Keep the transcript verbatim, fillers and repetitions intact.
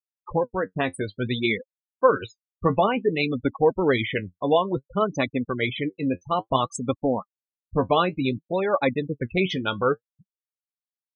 corporate taxes for the year. First, provide the name of the corporation along with contact information in the top box of the form. Provide the employer identification number